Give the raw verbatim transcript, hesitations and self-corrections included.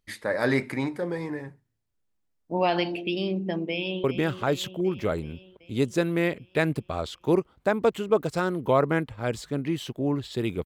Está... Alecrim também, né? O Alecrim کوٚر também. مےٚ ہاے سکوٗل جوٚیِن ییٚتہِ زن مےٚ ٹینتھ پاس کوٚر تَمہِ پتہٕ چھُس بہٕ گژھان گورمینٹ ہایر سیکنڈری سکوٗل سِرٛیٖگفہ